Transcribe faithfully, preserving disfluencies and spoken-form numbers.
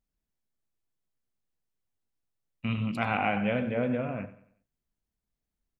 Ừ, à, à nhớ nhớ nhớ rồi.